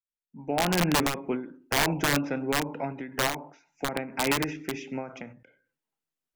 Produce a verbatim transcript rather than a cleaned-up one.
Born in Liverpool, Tom Johnson worked on the docks for an Irish fish merchant.